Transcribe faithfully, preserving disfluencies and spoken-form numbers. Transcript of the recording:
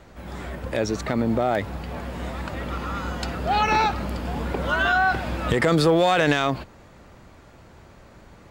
as it's coming by. Water! Water! Here comes the water now.